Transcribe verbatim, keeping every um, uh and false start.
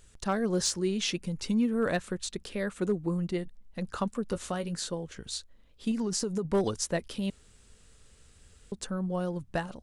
Tirelessly, she continued her efforts to care for the wounded and comfort the fighting soldiers, heedless of the bullets that came from the turmoil of battle.